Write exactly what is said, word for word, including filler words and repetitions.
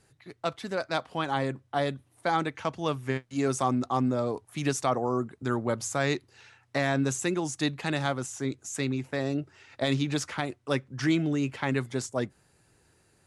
up to that, that point, I had I had found a couple of videos on on the fetus dot org, their website, and the singles did kind of have a sa- samey thing, and he just kind like Dream Lee kind of just like